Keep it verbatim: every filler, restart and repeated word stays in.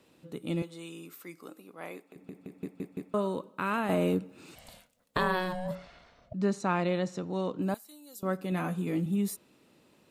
the energy frequently, right? So I um, decided, I said, well, nothing is working out here in Houston.